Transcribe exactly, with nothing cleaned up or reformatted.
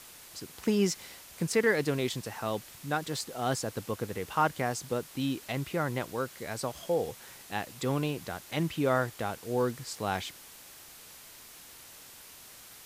So please consider a donation to help not just us at the Book of the Day podcast, but the N P R network as a whole at donate dot n p r dot org slash